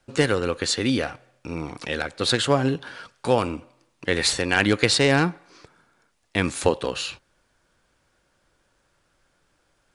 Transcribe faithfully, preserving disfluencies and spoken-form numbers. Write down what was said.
entero de lo que sería el acto sexual con el escenario que sea en fotos.